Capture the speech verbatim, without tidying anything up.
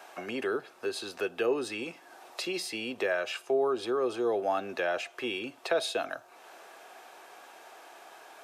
meter. This is the Dozy T C four zero zero one P test center.